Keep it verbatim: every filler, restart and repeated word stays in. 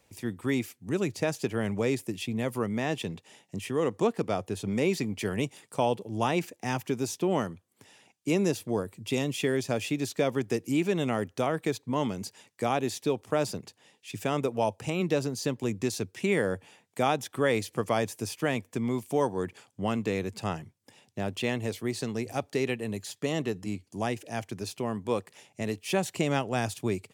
through grief really tested her in ways that she never imagined. And she wrote a book about this amazing journey called Life After the Storm. In this work, Jan shares how she discovered that even in our darkest moments, God is still present. She found that while pain doesn't simply disappear, God's grace provides the strength to move forward one day at a time. Now, Jan has recently updated and expanded the Life After the Storm book, and it just came out last week.